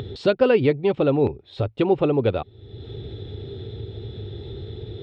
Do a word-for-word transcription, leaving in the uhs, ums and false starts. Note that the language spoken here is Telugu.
సకల యజ్ఞఫలము సత్యము ఫలము గదా.